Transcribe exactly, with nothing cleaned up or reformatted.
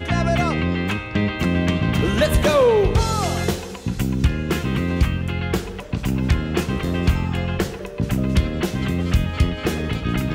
Clap it up. Let's go.